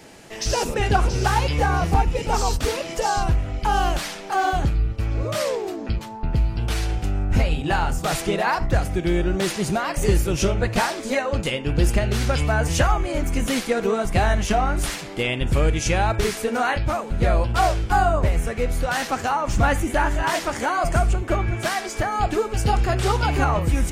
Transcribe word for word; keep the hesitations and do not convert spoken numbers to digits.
Schnapp mir doch ein Like da, folgt mir doch auf Twitter. Uh, uh, uh. Hey Lars, was geht ab? Dass du Dödelmist nicht magst, ist uns schon bekannt, yo. Denn du bist kein lieber Spaß, schau mir ins Gesicht, yo, du hast keine Chance. Denn in Photoshop bist du nur ein Po, yo, oh, oh. Besser gibst du einfach auf, schmeiß die Sache einfach raus. Komm schon, Kumpel, sei nicht taub, du bist doch kein dummer Kauz.